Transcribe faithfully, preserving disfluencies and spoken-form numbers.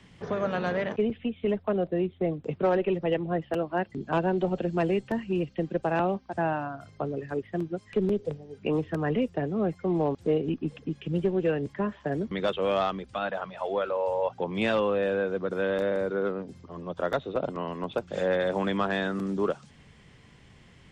Fuego en la ladera. Qué difícil es cuando te dicen, es probable que les vayamos a desalojar, hagan dos o tres maletas y estén preparados para cuando les avisemos, ¿no? ¿Qué meten en esa maleta, no? Es como, eh, y, y ¿qué me llevo yo de mi casa, no? En mi caso, a mis padres, a mis abuelos, con miedo de, de, de perder nuestra casa, ¿sabes? No, no sé, es una imagen dura.